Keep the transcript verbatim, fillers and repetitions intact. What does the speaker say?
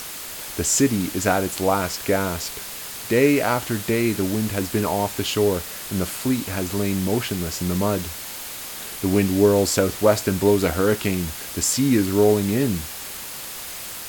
The city is at its last gasp. Day after day the wind has been off the shore, and the fleet has lain motionless in the mud. The wind whirls southwest and blows a hurricane. The sea is rolling in.